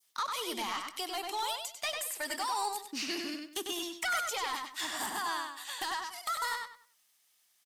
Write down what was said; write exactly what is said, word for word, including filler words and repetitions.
I'll pay you back. Get my point? Thanks for the gold. Gotcha!